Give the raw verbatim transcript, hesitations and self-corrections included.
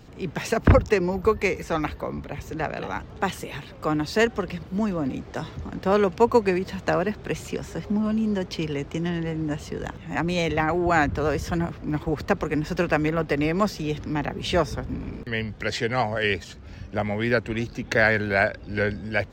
Y pasa por Temuco, que son las compras, la verdad. Pasear, conocer, porque es muy bonito. Todo lo poco que he visto hasta ahora es precioso. Es muy lindo Chile, tiene una linda ciudad. A mí el agua, todo eso nos, nos gusta porque nosotros también lo tenemos y es maravilloso. Me impresionó es la movida turística, la, la, la